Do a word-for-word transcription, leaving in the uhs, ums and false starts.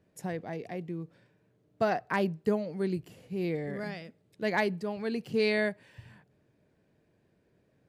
type. I, I do. But I don't really care. Right. Like, I don't really care.